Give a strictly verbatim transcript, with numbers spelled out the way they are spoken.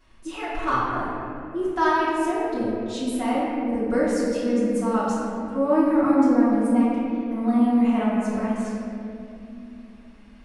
"Dear Papa, you thought I deserved it," she said, with a burst of tears and sobs, throwing her arms around his neck and laying her head on his breast.